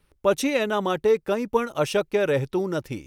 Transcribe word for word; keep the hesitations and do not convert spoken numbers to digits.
પછી એના માટે કંઈ પણ અશક્ય રહેતું નથી.